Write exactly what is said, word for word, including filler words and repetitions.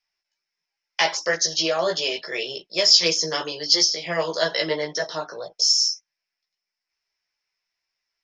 Experts of geology agree. Yesterday's tsunami was just a herald of imminent apocalypse.